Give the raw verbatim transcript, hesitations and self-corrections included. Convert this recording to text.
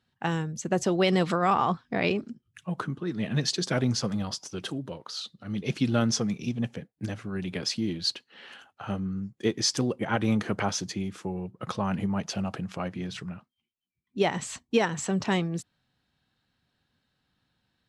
Um, so that's a win overall, right? Oh, completely. And it's just adding something else to the toolbox. I mean, if you learn something, even if it never really gets used, um, it is still adding capacity for a client who might turn up in five years from now. Yes. Yeah. Sometimes